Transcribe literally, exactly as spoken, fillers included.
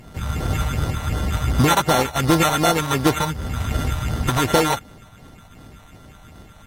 بيرفع الجزء الأمامي من الجسم بيسوي